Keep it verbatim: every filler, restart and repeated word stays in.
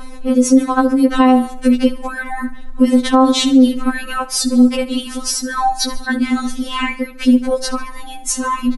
It is an ugly pile of brick-and-mortar, with a tall chimney pouring out smoke and evil smells with unhealthy, haggard people toiling inside.